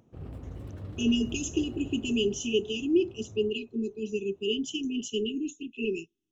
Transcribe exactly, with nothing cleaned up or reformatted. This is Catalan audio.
En el cas que l'aprofitament sigui tèrmic, es prendrà com a cost de referència mil cent euros per quilowatt.